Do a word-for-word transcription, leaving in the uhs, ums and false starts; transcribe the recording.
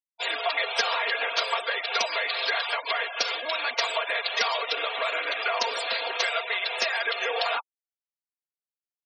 When the government goes and the president knows, you're gonna be dead if you wanna.